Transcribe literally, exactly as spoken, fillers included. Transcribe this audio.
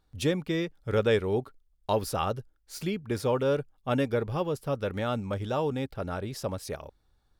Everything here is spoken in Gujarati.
જેમ કે હૃદયરોગ, અવસાદ, સ્લીપ ડિસઑર્ડર અને ગર્ભાવસ્થા દરમિયાન મહિલાઓને થનારી સમસ્યાઓ.